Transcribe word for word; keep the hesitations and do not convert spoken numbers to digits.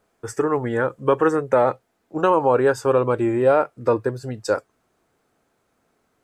d'Astronomia va presentar una memòria sobre el meridià del temps mitjà.